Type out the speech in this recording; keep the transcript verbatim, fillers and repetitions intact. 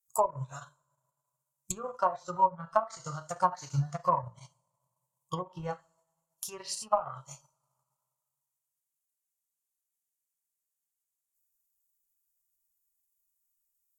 Korra. Julkaistu vuonna kaksituhattakaksikymmentäkolme. Lukija Kirsti Valve.